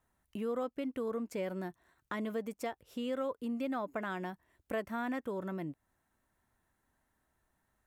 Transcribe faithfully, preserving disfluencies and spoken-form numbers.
European ടൂറും ചേർന്ന് അനുവദിച്ച hero Indian ഓപ്പണാണ് പ്രധാന ടൂർണമെന്റ്.